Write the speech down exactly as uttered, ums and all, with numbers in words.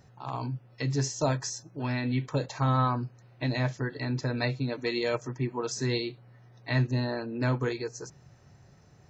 Um, it just sucks when you put time and effort into making a video for people to see, and then nobody gets to see.